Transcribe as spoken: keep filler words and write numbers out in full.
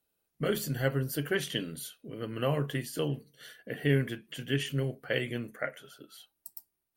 Most inhabitants are Christians, with a minority still adhering to traditional pagan practices.